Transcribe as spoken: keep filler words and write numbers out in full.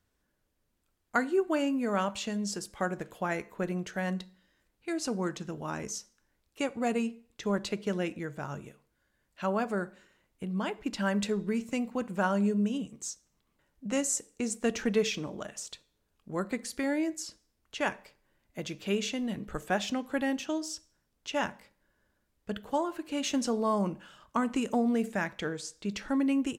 Are you weighing your options as part of the quiet quitting trend? Here's a word to the wise. Get ready to articulate your value. However, it might be time to rethink what value means. This is the traditional list. Work experience? Check. Education and professional credentials? Check. But qualifications alone aren't the only factors determining the